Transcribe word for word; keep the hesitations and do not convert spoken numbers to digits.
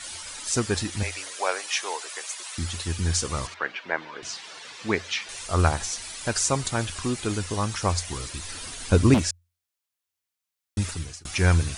so that it may be well insured against the fugitiveness of our French memories, which, alas, have sometimes proved a little untrustworthy, at least infamous of Germany.